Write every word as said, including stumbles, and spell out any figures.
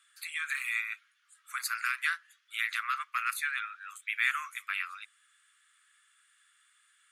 Castillo de Fuensaldaña y el llamado Palacio de los Vivero en Valladolid.